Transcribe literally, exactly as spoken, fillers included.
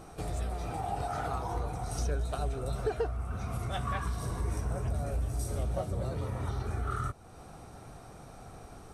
Pablo. El Pablo.